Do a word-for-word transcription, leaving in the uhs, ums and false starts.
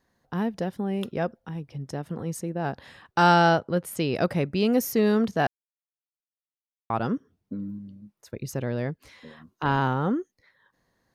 I've definitely, yep, I can definitely see that. Uh, let's see. Okay, being assumed that bottom. Mm. That's what you said earlier. Yeah. Um,